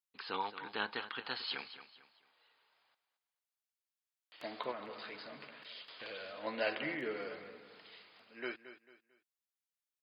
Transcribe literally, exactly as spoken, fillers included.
Exemple d'interprétation. Encore un autre exemple. Euh, on a lu euh, le, le